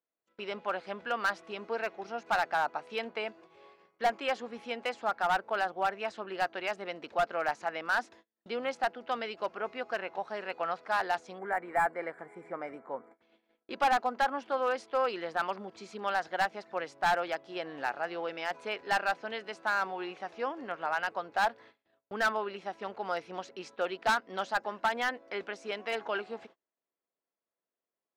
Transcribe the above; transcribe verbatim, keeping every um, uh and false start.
Piden, por ejemplo, más tiempo y recursos para cada paciente, plantillas suficientes o acabar con las guardias obligatorias de veinticuatro horas, además de un estatuto médico propio que recoja y reconozca la singularidad del ejercicio médico. Y para contarnos todo esto, y les damos muchísimo las gracias por estar hoy aquí en la Radio U M H, las razones de esta movilización nos la van a contar, una movilización, como decimos, histórica. Nos acompañan el presidente del Colegio